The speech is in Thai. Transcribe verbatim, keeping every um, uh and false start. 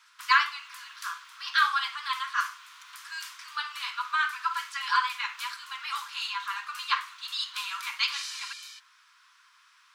ได้เงินคืนค่ะไม่เอาอะไรทั้งนั้นนะคะคือคือมันเหนื่อยมากๆแล้วก็มาเจออะไรแบบนี้คือมันไม่โอเคอะค่ะแล้วก็ไม่อยากอยู่ที่นี่อีกแล้วอยากได้เงินคืน